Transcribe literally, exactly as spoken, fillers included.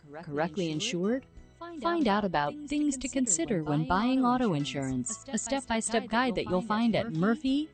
Correctly insured? Find out about things to consider when buying auto insurance, a step-by-step guide that you'll find at Murphy